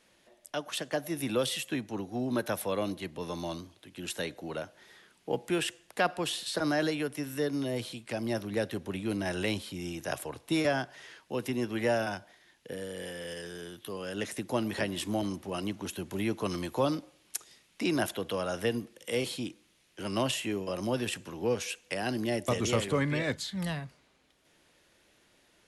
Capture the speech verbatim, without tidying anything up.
Άκουσα κάτι δηλώσεις του Υπουργού Μεταφορών και Υποδομών, του κ. Σταϊκούρα, ο οποίος κάπως σαν να έλεγε ότι δεν έχει καμιά δουλειά του Υπουργείου να ελέγχει τα φορτία, ότι είναι η δουλειά ε, των ελεκτικών μηχανισμών που ανήκουν στο Υπουργείο Οικονομικών. Τι είναι αυτό τώρα, δεν έχει γνώση ο αρμόδιος υπουργός εάν μια εταιρεία... Πάντως αυτό είναι έτσι. Ναι.